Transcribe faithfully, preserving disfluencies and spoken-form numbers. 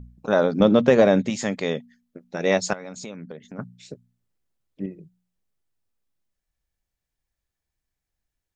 Claro, no, no te garantizan que las tareas salgan siempre, ¿no? Sí.